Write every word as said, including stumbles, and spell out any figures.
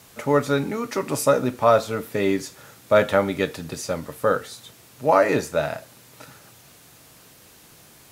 towards a neutral to slightly positive phase by the time we get to December first. Why is that?